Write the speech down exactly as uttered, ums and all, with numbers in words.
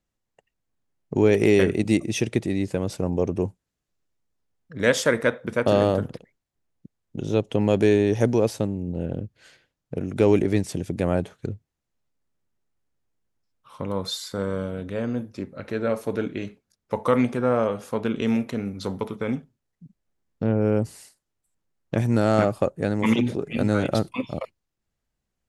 وايه حلو. إيدي شركة ايديتا مثلا برضو. اللي هي الشركات بتاعت اه الانترتينمنت. بالظبط، هما بيحبوا اصلا آه، الجو الايفنتس اللي في الجامعات وكده. خلاص آه، جامد. يبقى كده فاضل ايه؟ فكرني كده، فاضل ايه ممكن نظبطه تاني؟ آه، احنا خ... يعني مين المفروض يعني مين آه، آه، هيسبونسر؟